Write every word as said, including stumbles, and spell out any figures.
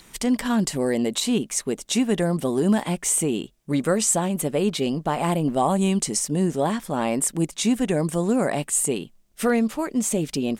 and contour in the cheeks with Juvederm Voluma X C. Reverse signs of aging by adding volume to smooth laugh lines with Juvederm Volure X C. For important safety information,